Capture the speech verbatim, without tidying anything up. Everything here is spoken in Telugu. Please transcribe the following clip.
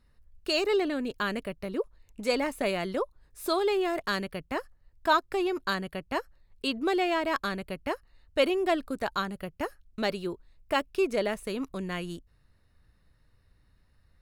కేరళలోని ఆనకట్టలు, జలాశయాల్లో సోలైయార్ ఆనకట్ట, కాక్కయం ఆనకట్ట, ఇడ్మలయార ఆనకట్ట, పెరింగల్కుత ఆనకట్ట మరియు కక్కి జలాశయం ఉన్నాయి.